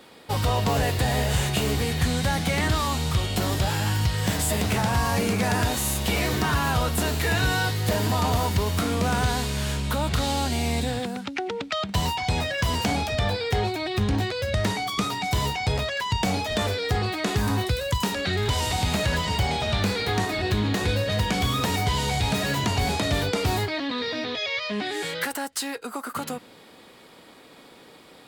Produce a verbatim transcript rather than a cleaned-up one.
こぼれて響くだけの言葉、世界が隙間を作っても僕はここにいる。形動くこと